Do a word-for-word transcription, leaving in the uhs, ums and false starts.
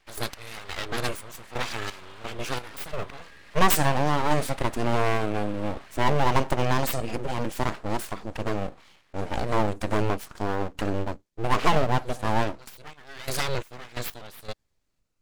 قصدك ايه مدى الفلوس الفرح اللي شغل الفرح مثلا؟ اه اه فكرة انه فهم عملت بالله مثلا بيحب يعمل فرح ويفرح وكده والعيلة والتجمع والكلام ده بيبقى حلو برضه في عايز اعمل فرح يا اسطى بس